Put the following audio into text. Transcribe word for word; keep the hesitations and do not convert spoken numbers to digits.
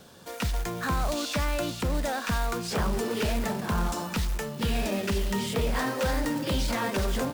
豪宅住得好，小屋也能熬，夜里睡安稳，地下有种。